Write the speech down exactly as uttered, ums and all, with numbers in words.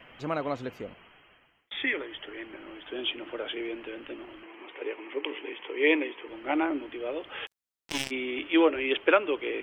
semana con la selección. Sí, yo lo he visto bien, lo he visto bien. Si no fuera así, evidentemente no, no estaría con nosotros. Lo he visto bien, lo he visto con ganas, motivado. Y, y bueno, y esperando que,